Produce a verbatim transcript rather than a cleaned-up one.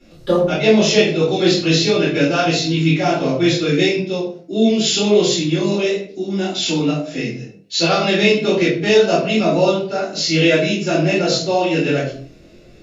Abbiamo scelto come espressione per dare significato a questo evento un solo Signore, una sola fede. Sarà un evento che per la prima volta si realizza nella storia della Chiesa.